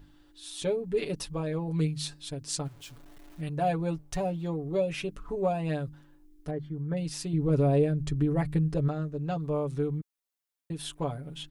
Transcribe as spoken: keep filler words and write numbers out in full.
"So be it by all means," said Sancho, "and I will tell your worship who I am, that you may see whether I am to be reckoned among the number of the squires.